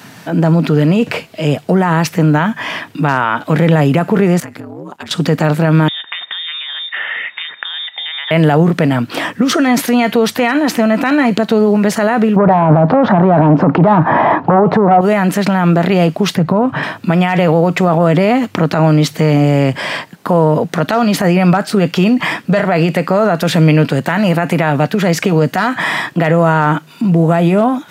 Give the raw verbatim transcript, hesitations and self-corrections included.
damutu denik, e, hola hasten da, ba, horrela irakurri dezakegu, Azutetar drama laburpena. Luzonen estrenatu ostean, aste honetan, aipatu dugun bezala, Bilbora datoz, Arriaga Antzokira. Gogotsu gaude antzeslan berria ikusteko, baina are gogotsuago ere, protagonisteko, protagonista diren batzuekin, berba egiteko datozen minutuetan, irratira batu zaizkigu eta, Garoa Bugaio,